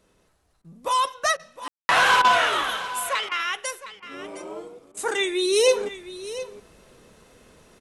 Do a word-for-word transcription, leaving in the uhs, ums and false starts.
Bombe. Salade. Fruits.